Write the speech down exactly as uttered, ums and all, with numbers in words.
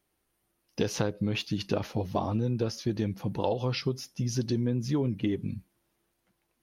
Deshalb möchte ich davor warnen, dass wir dem Verbraucherschutz diese Dimension geben.